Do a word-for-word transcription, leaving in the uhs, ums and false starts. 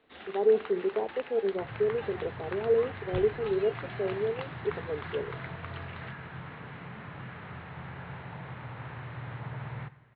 Varios sindicatos y organizaciones empresariales realizan diversas reuniones y convenciones.